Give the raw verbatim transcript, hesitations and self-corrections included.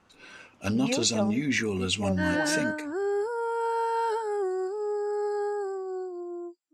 And not you as unusual as one might think.